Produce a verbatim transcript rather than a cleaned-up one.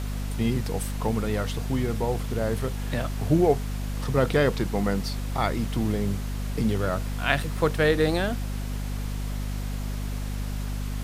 of niet? Of komen dan juist de goede bovendrijven? Ja. Hoe op, gebruik jij op dit moment A I-tooling in je werk? Eigenlijk voor twee dingen.